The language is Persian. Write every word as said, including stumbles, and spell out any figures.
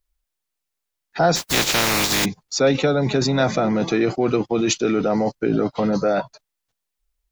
هست یه چند روزی. سعی کردم کسی نفهمه تا یه خورده خودش دل و دماغ پیدا کنه. بعد